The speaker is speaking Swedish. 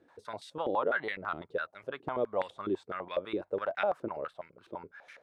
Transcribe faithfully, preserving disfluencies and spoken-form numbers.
som svarar i den här enkäten. För det kan vara bra som lyssnare att bara veta vad det är för några som, som